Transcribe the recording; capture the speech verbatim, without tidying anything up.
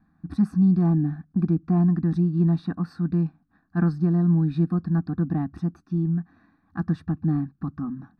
Přesný den, kdy ten, kdo řídí naše osudy, rozdělil můj život na to dobré předtím a to špatné potom.